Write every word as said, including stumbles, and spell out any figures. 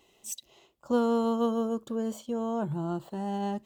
cloaked with your affection.